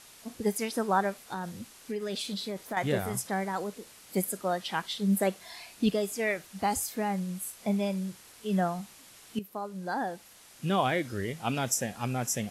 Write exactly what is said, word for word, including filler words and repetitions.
because there's a lot of um, relationships that yeah. doesn't start out with physical attractions. Like, you guys are best friends, and then, you know, you fall in love. No, I agree. I'm not saying I'm not saying